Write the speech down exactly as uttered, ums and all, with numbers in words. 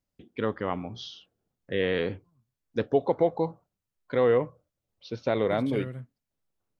Creo que vamos eh, de poco a poco, creo yo, se está Qué logrando y chévere.